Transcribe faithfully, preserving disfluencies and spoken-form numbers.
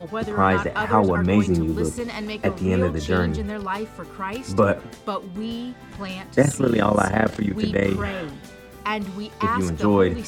surprised at how amazing you look at the end of the journey. In their life for Christ, but, but we plant that's seeds. Really all I have for you today. We pray, and we if ask you enjoyed